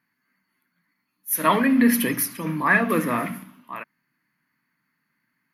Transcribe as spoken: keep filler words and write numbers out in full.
Surrounding districts from Maya Bazar are